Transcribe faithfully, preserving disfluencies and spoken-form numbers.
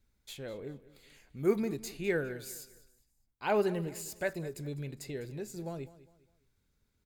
show. It moved me to tears. I wasn't even expecting it to move me to tears, and this is one of the